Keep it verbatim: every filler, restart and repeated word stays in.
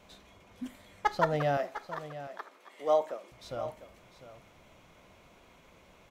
something I something I welcome. So. Welcome. So.